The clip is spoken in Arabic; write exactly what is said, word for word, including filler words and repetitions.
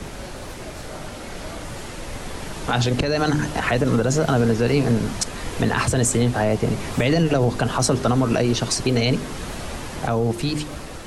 عشان كده دايما حياه المدرسه انا بالنسبه لي من من احسن السنين في حياتي يعني، بعيدا لو كان حصل تنمر لاي شخص فينا يعني، او في